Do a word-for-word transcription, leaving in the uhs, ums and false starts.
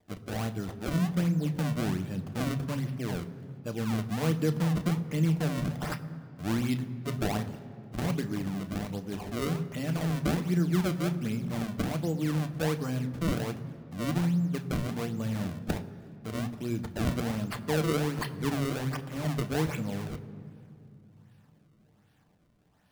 That's why there's one thing we can do in twenty twenty-four that will make more difference than anything. Read the Bible. I'll be reading the Bible this year, and I want you to read it with me on a Bible reading program called Reading the Bible Land. It includes on stories, videos, and devotionals